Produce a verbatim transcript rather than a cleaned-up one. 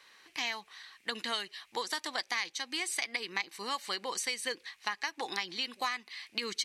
theo. Đồng thời, Bộ Giao thông Vận tải cho biết sẽ đẩy mạnh phối hợp với Bộ Xây dựng và các bộ ngành liên quan điều chỉnh